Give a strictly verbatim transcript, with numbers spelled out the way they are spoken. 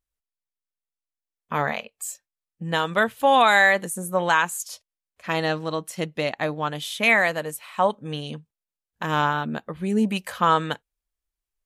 All right. Number four, this is the last kind of little tidbit I want to share that has helped me um, really become